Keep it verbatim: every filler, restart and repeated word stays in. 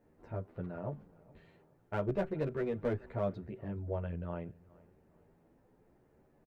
tab for now. Uh, we're definitely going to bring in both cards of the M one oh nine